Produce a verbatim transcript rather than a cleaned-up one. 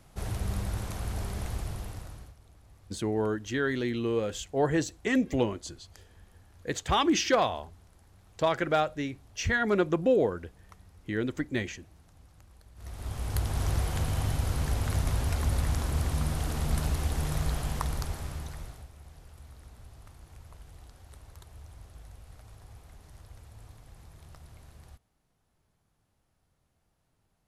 or Jerry Lee Lewis or his influences. It's Tommy Shaw talking about the chairman of the board here in the Freak Nation.